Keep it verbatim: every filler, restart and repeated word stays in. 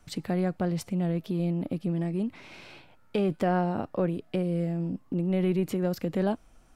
Sikariak Palestinarekin ekimenakin. Eta hori, e, nik nire iritzik dauzketela,